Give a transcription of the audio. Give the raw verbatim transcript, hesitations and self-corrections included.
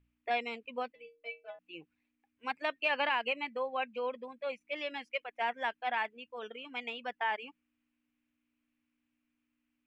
है, मैं उनकी बहुत रिस्पेक्ट करती हूँ। मतलब कि अगर आगे मैं दो वर्ड जोड़ दूं तो इसके लिए मैं उसके पचास लाख का राज नहीं खोल रही हूँ, मैं नहीं बता रही हूँ।